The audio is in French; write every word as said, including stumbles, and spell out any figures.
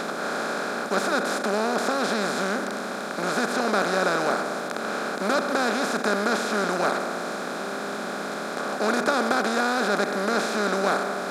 Voici notre histoire. Sans Jésus, nous étions mariés à la loi. Notre mari, c'était Monsieur Loi. On était en mariage avec Monsieur Loi.